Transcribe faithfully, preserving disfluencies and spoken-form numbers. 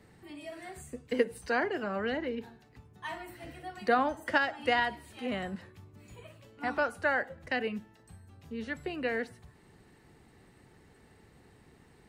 Video this? It started already. I was thinking that we Don't cut Dad's skin. How about start cutting? Use your fingers.